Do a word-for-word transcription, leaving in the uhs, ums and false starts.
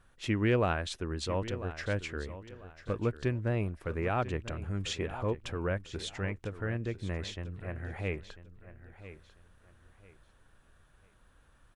She realized the result of her treachery, but looked in vain for the object on whom she had hoped to wreak the strength of her indignation and her hate.